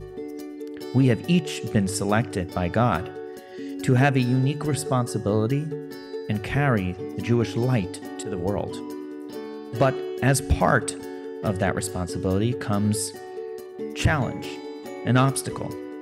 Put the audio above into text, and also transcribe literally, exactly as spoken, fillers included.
We have each been selected by God to have a unique responsibility and carry the Jewish light to the world. But as part of that responsibility comes challenge, an obstacle.